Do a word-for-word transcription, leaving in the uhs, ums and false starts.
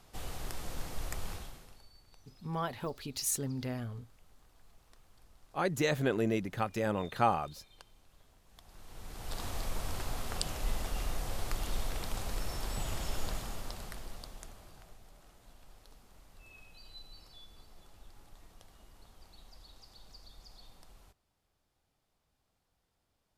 It might help you to slim down. I definitely need to cut down on carbs.